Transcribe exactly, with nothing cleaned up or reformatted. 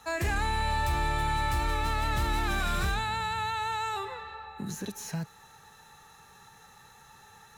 В зерця